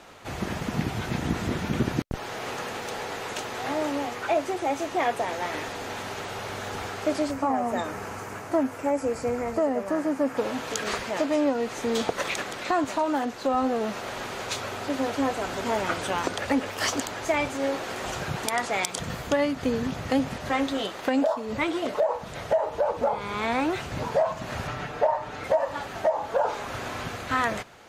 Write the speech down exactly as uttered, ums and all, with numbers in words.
哦，哎，这才是跳蚤啦！这就是跳蚤。哦、对，开始身上是对，就是这个。这边有一只，看超难抓的。这头跳蚤不太难抓。哎，下一只，你要谁 ？Freddy， 哎 ，Frankie，Frankie，Frankie， 来，看。